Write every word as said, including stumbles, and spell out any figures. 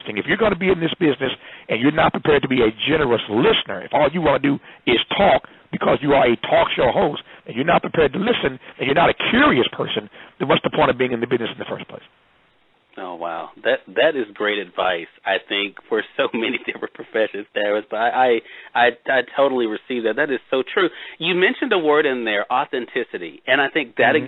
If you're going to be in this business and you're not prepared to be a generous listener, if all you want to do is talk because you are a talk show host and you're not prepared to listen and you're not a curious person, then what's the point of being in the business in the first place? Oh, wow. That that is great advice, I think, for so many different professions, Darius, but I, I, I totally receive that. That is so true. You mentioned a word in there, authenticity, and I think that, mm-hmm.